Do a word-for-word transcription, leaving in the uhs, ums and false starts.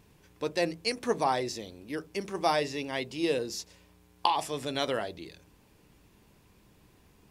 But then improvising, you're improvising ideas off of another idea.